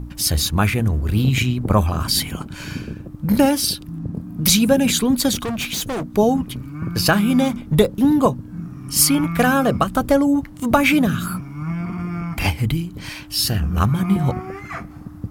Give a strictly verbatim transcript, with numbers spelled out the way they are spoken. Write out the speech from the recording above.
se smaženou rýží prohlásil: Dnes, dříve než slunce skončí svou pouť, zahyne de Ingo, syn krále batatelů v bažinách. Tehdy se Lamanyho